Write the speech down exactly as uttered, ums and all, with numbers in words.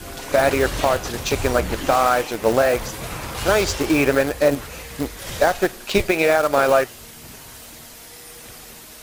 fattier parts of the chicken, like the thighs or the legs. And I used to eat them, and, and after keeping it out of my life